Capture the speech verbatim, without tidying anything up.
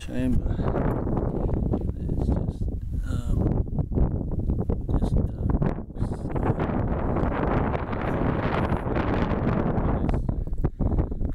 shame, but it's just um, just uh,